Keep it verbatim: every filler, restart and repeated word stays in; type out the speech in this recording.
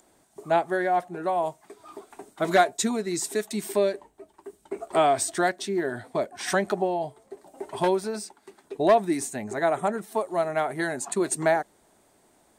Not very often at all. I've got two of these fifty foot uh, stretchy or what, shrinkable hoses. Love these things. I got a hundred foot running out here and it's to its max.